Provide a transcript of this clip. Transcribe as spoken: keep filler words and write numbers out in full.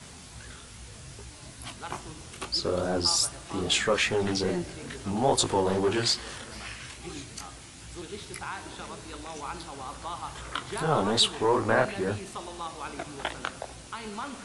So it has the instructions in multiple languages. Oh, nice road map here.